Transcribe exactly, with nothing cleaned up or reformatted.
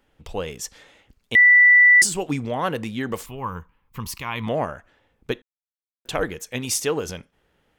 plays. And this is what we wanted the year before from Sky Moore, but targets, and he still isn't